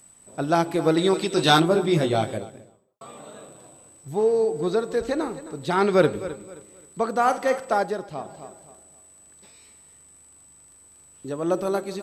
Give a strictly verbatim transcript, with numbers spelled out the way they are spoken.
अल्लाह के वलियों की तो जानवर भी हया करते, वो गुजरते थे ना तो जानवर भी। बगदाद का एक ताजर था, जब अल्लाह ताला किसी